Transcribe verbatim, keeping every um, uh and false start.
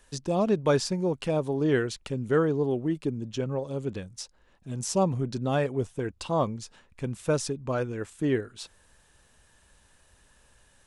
is dotted by single cavaliers can very little weaken the general evidence, and some who deny it with their tongues confess it by their fears.